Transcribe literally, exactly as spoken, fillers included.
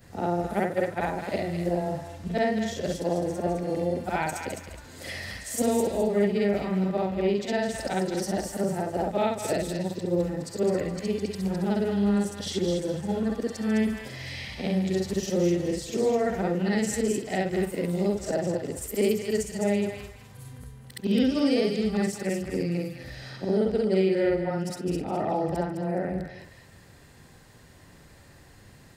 uh, carpet pack and uh, bench, as well as a little basket. So over here on the Bombay chest, I just have, still have that box. I just have to go next door and take it to my mother-in-law's. She was at home at the time. And just to show you this drawer, how nicely everything looks. I hope it stays this way. Usually I do my spring cleaning a little bit later once we are all done wearing.